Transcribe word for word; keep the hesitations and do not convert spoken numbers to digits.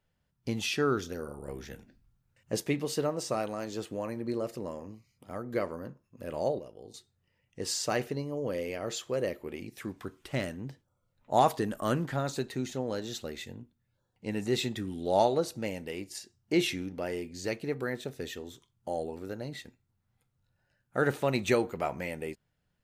ensures their erosion. As people sit on the sidelines just wanting to be left alone, our government, at all levels, is siphoning away our sweat equity through pretend, often unconstitutional legislation, in addition to lawless mandates issued by executive branch officials all over the nation. I heard a funny joke about mandates.